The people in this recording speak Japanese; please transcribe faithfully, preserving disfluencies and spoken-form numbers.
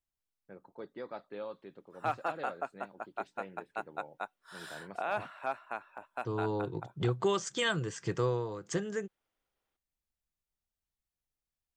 なんかここ行ってよかったよっていうところがもしあればですね、お聞きしたいんですけども、何かありますか？と、僕旅行好きなんですけど、全然